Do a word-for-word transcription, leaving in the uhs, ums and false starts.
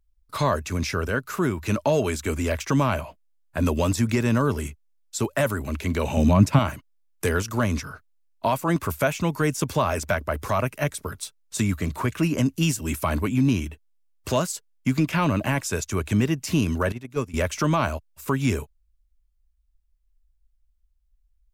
Card to ensure their crew can always go the extra mile. And the ones who get in early so everyone can go home on time. There's Grainger, offering professional-grade supplies backed by product experts so you can quickly and easily find what you need. Plus, you can count on access to a committed team ready to go the extra mile for you.